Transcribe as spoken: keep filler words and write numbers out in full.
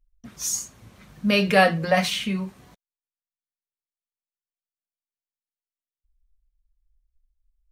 May God bless you.